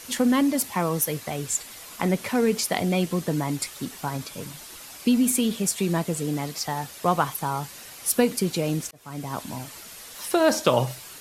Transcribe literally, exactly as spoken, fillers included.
tremendous perils they faced, and the courage that enabled the men to keep fighting. B B C History magazine editor Rob Attar spoke to James to find out more. First off,